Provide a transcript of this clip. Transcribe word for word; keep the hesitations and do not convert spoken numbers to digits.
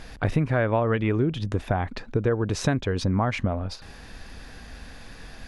I think I have already alluded to the fact that there were dissenters in Marshmallows.